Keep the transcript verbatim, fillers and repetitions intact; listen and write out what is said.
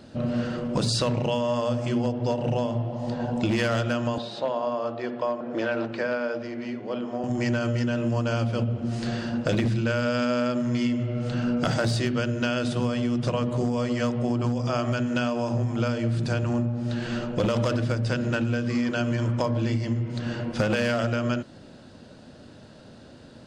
والسراء والضراء ليعلم الصادق من الكاذب والمؤمن من المنافق. ألف لام ميم. أحسب الناس أن يتركوا أن يقولوا آمنا وهم لا يفتنون ولقد فتنا الذين من قبلهم فليعلمن